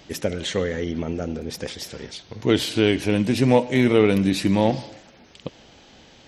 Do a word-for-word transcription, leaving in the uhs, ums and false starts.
estar el P S O E ahí mandando en estas historias. Pues excelentísimo y reverendísimo